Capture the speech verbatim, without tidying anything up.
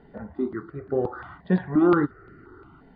and figure people just really